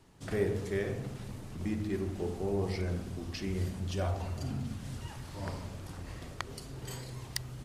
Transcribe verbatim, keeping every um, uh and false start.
Petke biti rukopoložen u čin đakona.